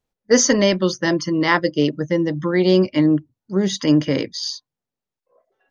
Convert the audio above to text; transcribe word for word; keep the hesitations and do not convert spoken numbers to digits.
This enables them to navigate within the breeding and roosting caves.